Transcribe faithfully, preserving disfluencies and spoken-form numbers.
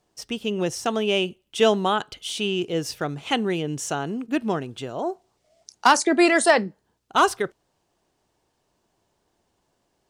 speaking with sommelier Jill Mott. She is from Henry and Son. Good morning, Jill. Oscar Peterson. Oscar.